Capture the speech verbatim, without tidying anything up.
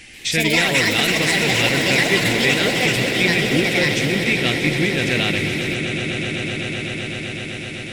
शरिया और लाल वस्त्र धारण करके भोलेनाथ की झोपड़ी में दूर पर झूमती गाती हुई नजर आ रही है।